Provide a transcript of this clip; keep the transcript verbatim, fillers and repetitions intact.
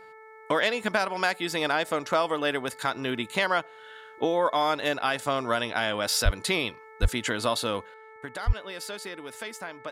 or any compatible Mac using an iPhone twelve or later with continuity camera, or on an iPhone running i O S seventeen. The feature is also predominantly associated with FaceTime, but